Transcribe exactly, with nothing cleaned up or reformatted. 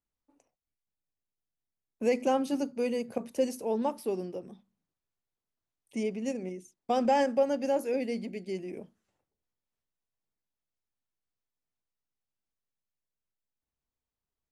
Reklamcılık böyle kapitalist olmak zorunda mı? Diyebilir miyiz? Ben, ben bana biraz öyle gibi geliyor.